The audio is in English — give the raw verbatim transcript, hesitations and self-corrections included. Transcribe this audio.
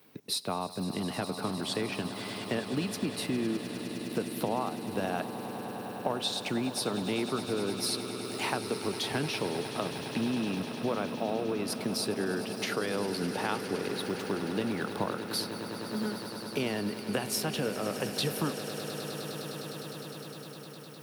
stop and, and have a conversation. And it leads me to the thought that our streets, our neighborhoods have the potential of being what I've always considered trails and pathways, which were linear parks. Mm-hmm. And that's such a, a, a different